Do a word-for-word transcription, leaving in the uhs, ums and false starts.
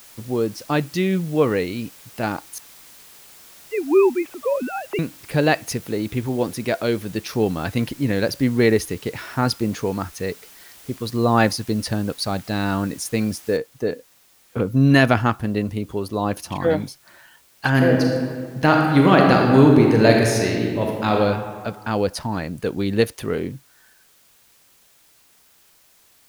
Woods. I do worry that it will be forgotten. I think collectively people want to get over the trauma. I think, you know, let's be realistic. It has been traumatic. People's lives have been turned upside down. It's things that, that have never happened in people's lifetimes. True. And True. that you're right, that will be the legacy of our of our time that we lived through.